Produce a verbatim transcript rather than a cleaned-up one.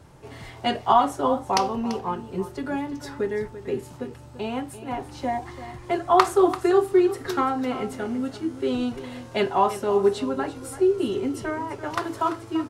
And also follow me on Instagram, Twitter, Facebook, and Snapchat. And also feel free to comment and tell me what you think and also what you would like to see. Interact. I want to talk to you.